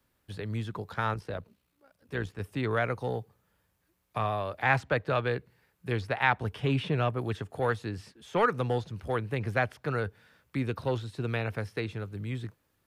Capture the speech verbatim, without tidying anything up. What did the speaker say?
there's a musical concept. There's the theoretical uh, aspect of it. There's the application of it, which, of course, is sort of the most important thing because that's going to be the closest to the manifestation of the music